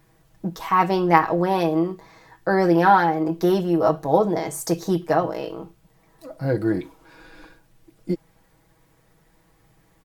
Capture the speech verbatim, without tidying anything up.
having that win early on gave you a boldness to keep going. I agree.